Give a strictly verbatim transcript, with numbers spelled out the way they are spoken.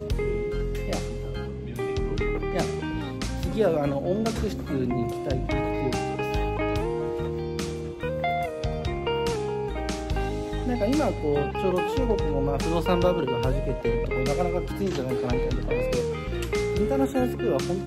いや次はあの音楽室に行きたいって言ってください。なんか今こうちょうど中国もまあ不動産バブルがはじけてるところなかなかきついんじゃないかなみたいなところなんですけど、インターナショナルスクールは本